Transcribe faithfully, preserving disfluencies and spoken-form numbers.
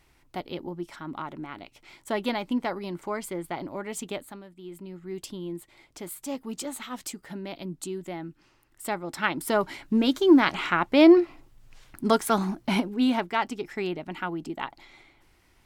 that it will become automatic. So again, I think that reinforces that in order to get some of these new routines to stick, we just have to commit and do them several times. So making that happen looks, a, we have got to get creative in how we do that.